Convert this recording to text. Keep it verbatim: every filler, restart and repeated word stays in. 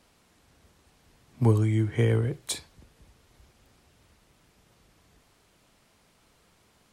Will you hear it?